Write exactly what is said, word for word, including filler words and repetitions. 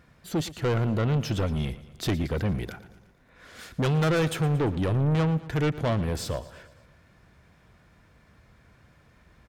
수시켜야 한다는 주장이 제기가 됩니다. 명나라의 총독 연명태를 포함해서